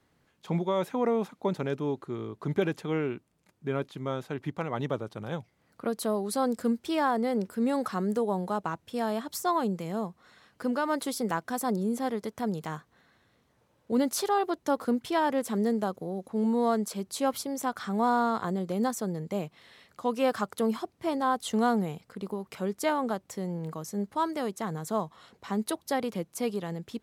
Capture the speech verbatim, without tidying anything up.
정부가 세월호 사건 전에도 그 금피아 대책을 내놨지만 사실 비판을 많이 받았잖아요. 그렇죠. 우선 금피아는 금융감독원과 마피아의 합성어인데요. 금감원 출신 낙하산 인사를 뜻합니다. 오는 칠월부터 금피아를 잡는다고 공무원 재취업 심사 강화안을 내놨었는데 거기에 각종 협회나 중앙회 그리고 결재원 같은 것은 포함되어 있지 않아서 반쪽짜리 대책이라는 비판